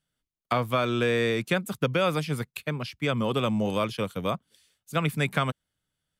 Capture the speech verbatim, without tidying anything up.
אבל כן צריך לדבר על זה שזה כן משפיע מאוד על המורל של החברה. אז גם לפני כמה